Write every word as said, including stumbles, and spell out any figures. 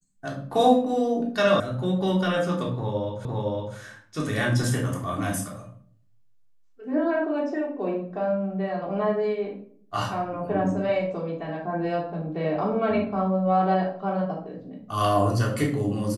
あ高校からは、高校からちょっとこう、こう、ちょっとやんちゃしてたとかはないですか？自分の学校が中高一貫で、あの、同じ、あ、あの、クラスメイトみたいな感じだったので、あんまり変わら、変わらなかったですね。ああー、じゃあ結構もう